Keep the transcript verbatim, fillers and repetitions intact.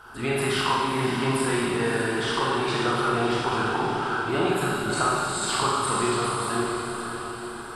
Więcej szkody, więcej e, szkody niesie dla zdrowia niż pożytku. Ja nie chcę szkodzić sobie, w związku z tym